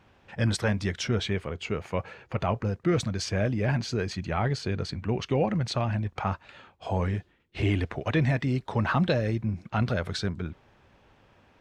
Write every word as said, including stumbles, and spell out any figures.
administrerende direktør, chefredaktør for, for Dagbladet Børsen, og det særlige er, at han sidder i sit jakkesæt og sin blå skjorte, men så har han et par høje hæle på. Og den her, det er ikke kun ham, der er i den. Andre er for eksempel